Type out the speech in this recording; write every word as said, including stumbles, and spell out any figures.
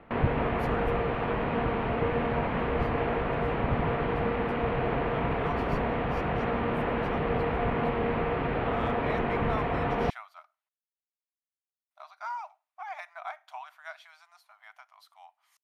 She was in this movie. I thought that was cool.